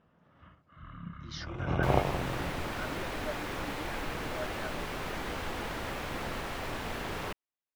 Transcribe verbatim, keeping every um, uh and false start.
Isuna jarri.